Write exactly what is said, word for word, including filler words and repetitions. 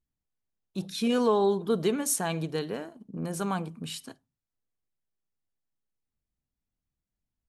İki yıl oldu değil mi sen gideli? Ne zaman gitmiştin?